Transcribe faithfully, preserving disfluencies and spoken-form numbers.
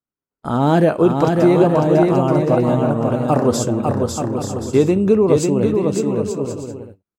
ആരാ ഒരു പ്രത്യേകമായ ആളെ പറയാനാണ് പറയുന്നത്? ഏതെങ്കിലും റസൂൽ